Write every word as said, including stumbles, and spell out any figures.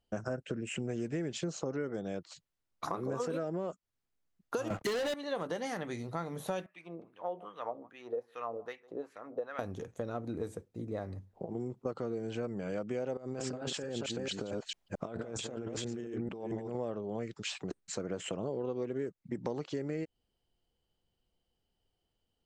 Yani her türlüsünde yediğim için sarıyor beni et. Kanka mesela öyle... ama garip ha. Denenebilir ama dene yani bir gün kanka. Müsait bir gün olduğun zaman bir restoranda denk gelirsem dene bence. Fena bir lezzet değil yani. Onu mutlaka deneyeceğim ya. Ya bir ara ben mesela şey yemiştim işte. Arkadaşlarla bizim bir doğum günü vardı. Ona gitmiştik mesela bir restorana. Orada böyle bir, bir balık yemeği